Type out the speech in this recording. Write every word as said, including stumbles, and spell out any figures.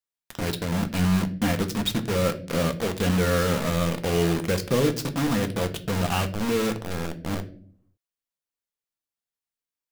Right, and, and nee, dat is in principe uh, all gender, uh, all dress code, zeg maar, maar je hebt wel verschillende avonden. Uh,